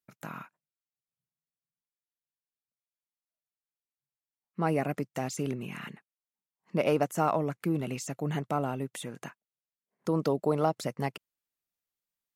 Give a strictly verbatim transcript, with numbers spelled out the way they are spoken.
Maija räpyttää silmiään. Ne eivät saa olla kyynelissä, kun hän palaa lypsyltä. Tuntuu kuin lapset näki.